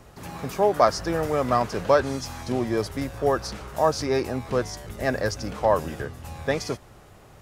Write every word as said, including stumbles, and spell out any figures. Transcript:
Controlled by steering wheel mounted buttons, dual U S B ports, R C A inputs, and S D card reader. Thanks to